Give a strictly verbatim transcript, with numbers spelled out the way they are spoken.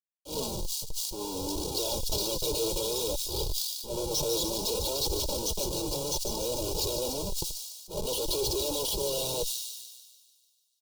Ya tendrá que ver que diga. No vamos a desmentir atrás, pero estamos contentos con Mariano García Ramón. Nosotros tenemos una